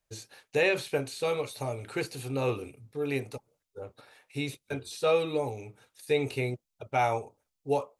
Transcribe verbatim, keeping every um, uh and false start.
They have spent so much time, and Christopher Nolan, brilliant director, he spent so long thinking about what